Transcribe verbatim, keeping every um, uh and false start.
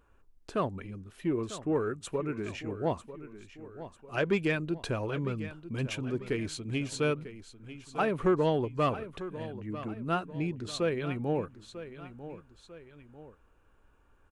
Tell me in the fewest words what it is you want. I began to tell him and mention the case, and he said, I have heard all about it, and you do not need to say any more.